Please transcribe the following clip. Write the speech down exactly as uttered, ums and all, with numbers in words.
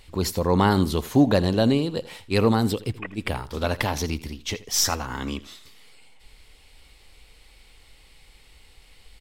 Questo romanzo Fuga nella neve, il romanzo è pubblicato dalla casa editrice Salani.